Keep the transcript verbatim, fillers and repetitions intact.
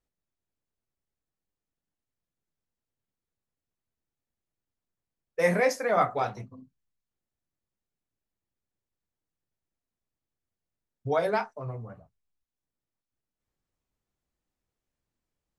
¿Terrestre o acuático? ¿Vuela o no vuela?